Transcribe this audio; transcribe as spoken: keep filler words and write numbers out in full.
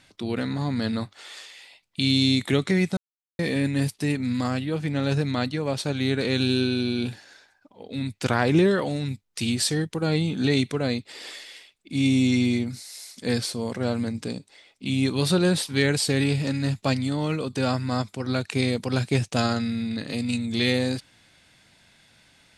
octubre más o menos. Y creo que vi también que en este mayo, a finales de mayo, va a salir el, un tráiler o un teaser por ahí, leí por ahí. Y eso realmente. ¿Y vos solés ver series en español o te vas más por la que, por las que están en inglés?